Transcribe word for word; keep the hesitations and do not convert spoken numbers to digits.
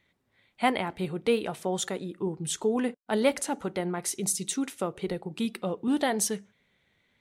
Han er P H D og forsker i åben skole og lektor på Danmarks Institut for Pædagogik og Uddannelse.